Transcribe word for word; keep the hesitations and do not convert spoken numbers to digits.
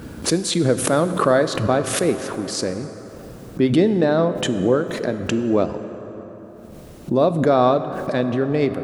Since you have found Christ by faith, we say, begin now to work and do well. Love God and your neighbor